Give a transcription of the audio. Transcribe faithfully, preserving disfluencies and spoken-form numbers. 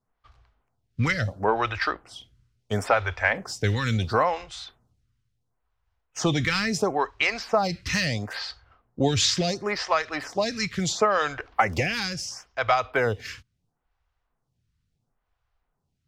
Where? Where were the troops? Inside the tanks? They weren't in the drones. So the guys that were inside tanks were slightly, slightly, slightly concerned, I guess, about their